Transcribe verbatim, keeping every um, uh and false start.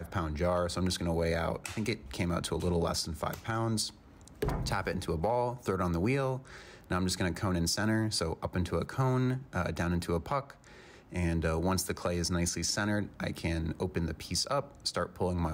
pound jar. So I'm just gonna weigh out, I think it came out to a little less than five pounds. Tap it into a ball, throw it on the wheel. Now I'm just gonna cone in center. So up into a cone, uh, down into a puck. And uh, once the clay is nicely centered, I can open the piece up, start pulling my